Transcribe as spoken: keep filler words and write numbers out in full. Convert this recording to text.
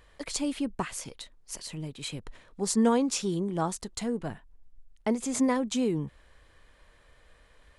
Octavia Bassett, said her ladyship, was nineteen last October, and it is now June.